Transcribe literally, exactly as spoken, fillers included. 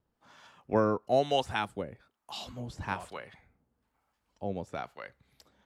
We're almost halfway. Almost halfway. Almost halfway.